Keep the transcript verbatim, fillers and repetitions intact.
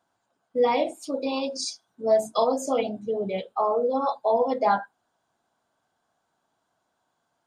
Live footage was also included, although overdubbed.